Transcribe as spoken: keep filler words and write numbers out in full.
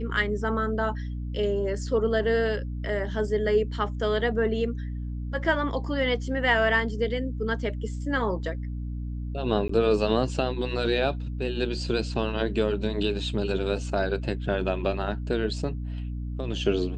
Aynı zamanda e, soruları e, hazırlayıp haftalara böleyim. Bakalım okul yönetimi ve öğrencilerin buna tepkisi ne olacak? Tamamdır, o zaman sen bunları yap. Belli bir süre sonra gördüğün gelişmeleri vesaire tekrardan bana aktarırsın. Konuşuruz.